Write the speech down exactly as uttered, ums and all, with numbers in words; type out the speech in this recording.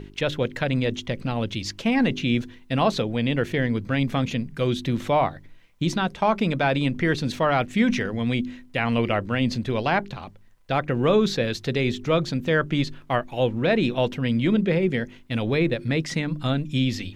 just what cutting-edge technologies can achieve and also when interfering with brain function goes too far. He's not talking about Ian Pearson's far-out future when we download our brains into a laptop. Doctor Rose says today's drugs and therapies are already altering human behavior in a way that makes him uneasy.